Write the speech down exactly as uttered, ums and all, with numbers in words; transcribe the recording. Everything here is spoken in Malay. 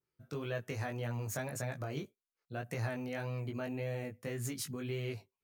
Satu latihan yang sangat-sangat baik, latihan yang di mana Terzic boleh